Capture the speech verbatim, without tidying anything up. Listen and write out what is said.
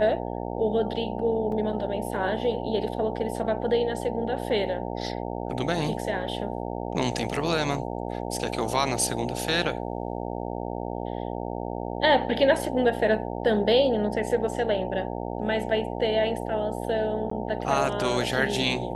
O Rodrigo me mandou mensagem e ele falou que ele só vai poder ir na segunda-feira. Tudo O que bem, que você acha? não tem problema. Você quer que eu vá na segunda-feira? É, porque na segunda-feira também, não sei se você lembra, mas vai ter a instalação Ah, do daquela, jardim. aquele